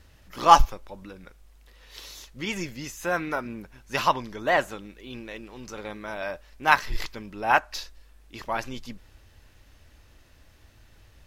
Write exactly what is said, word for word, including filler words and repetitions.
große Probleme. Wie Sie wissen, ähm, Sie haben gelesen in, in unserem äh, Nachrichtenblatt, ich weiß nicht, die